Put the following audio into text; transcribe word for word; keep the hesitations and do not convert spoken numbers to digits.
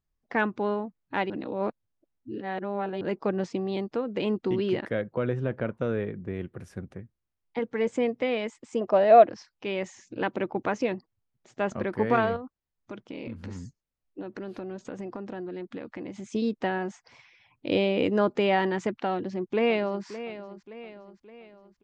campo, área o claro, a la de conocimiento de, en tu ¿Y qué vida. ca- cuál es la carta de, del presente? El presente es cinco de oros, que es la preocupación. Estás Ok. preocupado porque Ujú. pues de pronto no estás encontrando el empleo que necesitas, eh, no te han aceptado los empleos.